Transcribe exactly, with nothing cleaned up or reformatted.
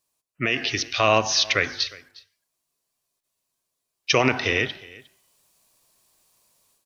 make his paths straight. John appeared,